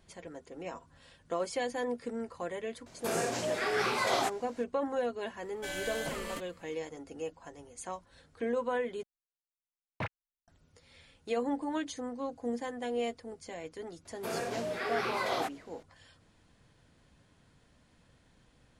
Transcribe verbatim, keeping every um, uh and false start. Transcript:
차를 만들며 러시아산 금 거래를 촉진하는 금과 불법 무역을 하는 유령 선박을 관리하는 등에 관행해서 글로벌 리더. 이어 홍콩을 중국 공산당에 통치하에 둔 이천이십 년 국가보안법 이후